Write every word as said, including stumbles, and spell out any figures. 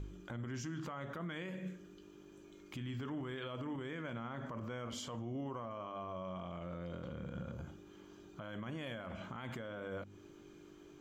Em risulta anche a me che li druve, la druveva anche per dar sapore a, a maniera, anche